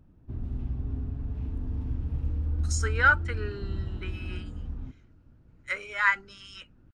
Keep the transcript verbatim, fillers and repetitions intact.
الشخصيات اللي يعني